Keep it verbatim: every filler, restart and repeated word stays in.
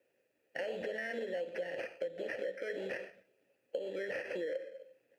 I generally like that, but this record is oversteered.